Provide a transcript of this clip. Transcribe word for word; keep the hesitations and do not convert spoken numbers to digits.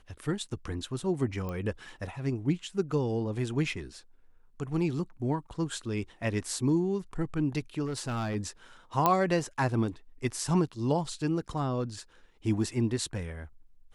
At first the prince was overjoyed at having reached the goal of his wishes, but when he looked more closely at its smooth perpendicular sides, hard as adamant, its summit lost in the clouds, he was in despair.